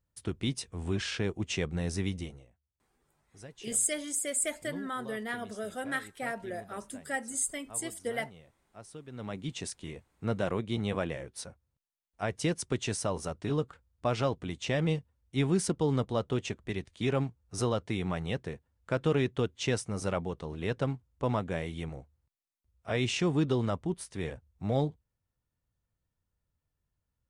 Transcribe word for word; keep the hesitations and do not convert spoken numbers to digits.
Вступить в высшее учебное заведение. Il s'agissait certainement d'un arbre remarquable, en tout cas distinctif de la... Особенно магические, на дороге не валяются. Отец почесал затылок, пожал плечами и высыпал на платочек перед Киром золотые монеты, которые тот честно заработал летом, помогая ему. А еще выдал напутствие, мол,